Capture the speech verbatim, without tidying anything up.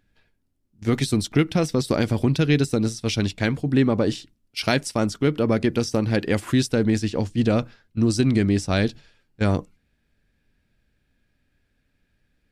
wirklich so ein Skript hast, was du einfach runterredest, dann ist es wahrscheinlich kein Problem, aber ich schreibe zwar ein Skript, aber gebe das dann halt eher Freestyle-mäßig auch wieder, nur sinngemäß halt, ja.